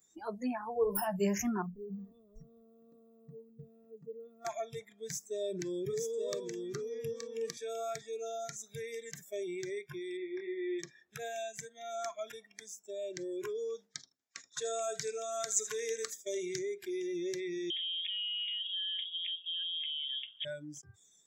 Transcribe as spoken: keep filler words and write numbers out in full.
يقضيها هو وهذه غنى عليك بستان ورود شجرة صغيرة تفيكي لازم عليك بستان ورود شجرة صغيرة تفيكي